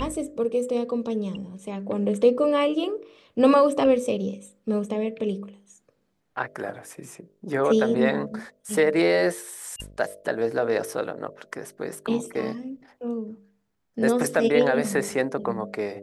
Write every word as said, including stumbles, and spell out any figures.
es porque estoy acompañada. O sea, cuando estoy con alguien, no me gusta ver series, me gusta ver películas. Ah, claro, sí, sí. Yo Sí, también no. series, ta- tal vez la veo solo, ¿no? Porque después como que, Exacto. No después también a sé. veces siento como que